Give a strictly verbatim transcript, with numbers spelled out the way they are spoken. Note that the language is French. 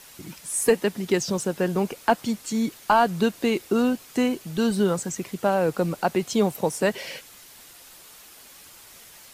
Cette application s'appelle donc Appetit, A deux P E T deux E, hein, ça s'écrit pas comme appétit en français.